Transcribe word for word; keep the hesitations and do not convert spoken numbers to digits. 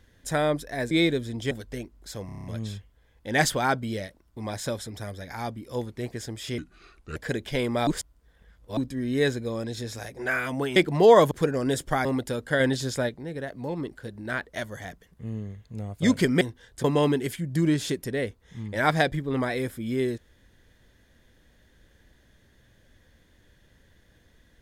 Times as creatives in general overthink so much. Mm. And that's where I be at with myself sometimes. Like, I'll be overthinking some shit that could have came out two, three years ago, and it's just like, nah, I'm waiting. Make more of it, put it on this project moment to occur, and it's just like, nigga, that moment could not ever happen. Mm. No, you can make to a moment if you do this shit today. Mm. And I've had people in my ear for years.